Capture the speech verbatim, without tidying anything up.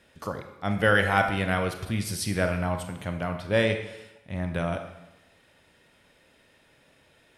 great. I'm very happy, and I was pleased to see that announcement come down today. And uh,